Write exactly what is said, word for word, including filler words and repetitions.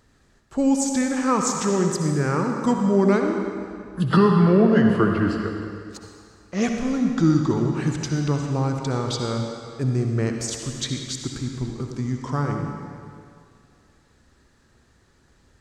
Paul Stenhouse joins me now. Good morning. Good morning, Francesca. Apple and Google have turned off live data in their maps to protect the people of the Ukraine.